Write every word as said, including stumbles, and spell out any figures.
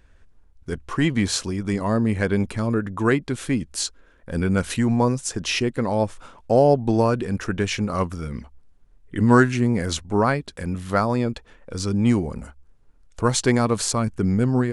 That previously the army had encountered great defeats, and in a few months had shaken off all blood and tradition of them, emerging as bright and valiant as a new one, thrusting out of sight the memory